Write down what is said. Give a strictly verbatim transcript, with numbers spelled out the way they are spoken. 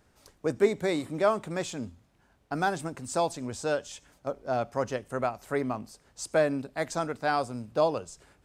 With B P, you can go and commission a management consulting research uh, uh, project for about three months, spend X hundred thousand dollars,